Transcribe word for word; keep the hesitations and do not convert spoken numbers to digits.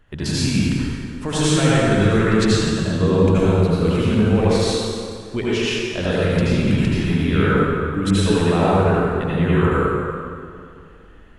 It is Steve, for subscribing to the very distant and low tones of a human voice, which, as I continued to hear, grew steadily louder and nearer.